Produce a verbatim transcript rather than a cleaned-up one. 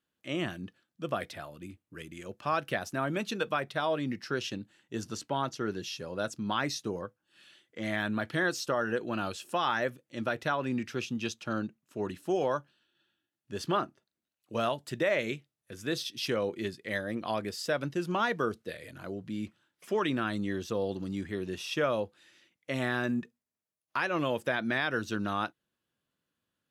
and the Vitality Radio podcast. Now, I mentioned that Vitality Nutrition is the sponsor of this show. That's my store. And my parents started it when I was five, and Vitality Nutrition just turned forty-four this month. Well, today, as this show is airing, August seventh, is my birthday, and I will be forty-nine years old when you hear this show. And I don't know if that matters or not.